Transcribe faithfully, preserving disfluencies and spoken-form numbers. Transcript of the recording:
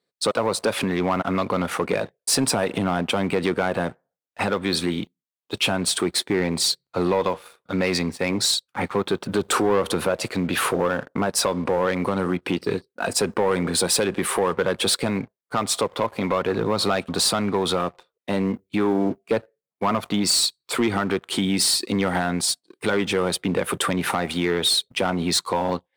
So that was definitely one I'm not going to forget. Since I, you know, I joined Get Your Guide, I had obviously the chance to experience a lot of amazing things. I quoted the tour of the Vatican before. It might sound boring, I'm going to repeat it. I said boring because I said it before, but I just can, can't stop talking about it. It was like the sun goes up and you get one of these three hundred keys in your hands. Clary Joe has been there for twenty-five years. Johnny, he's called.